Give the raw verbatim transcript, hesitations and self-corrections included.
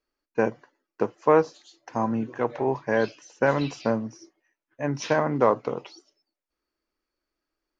that the first Dhami couple had seven sons and seven daughters.